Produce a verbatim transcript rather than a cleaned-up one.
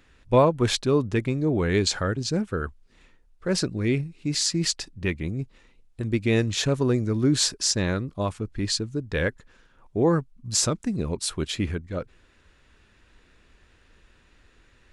Bob was still digging away as hard as ever. Presently he ceased digging and began shoveling the loose sand off a piece of the deck, or something else which he had got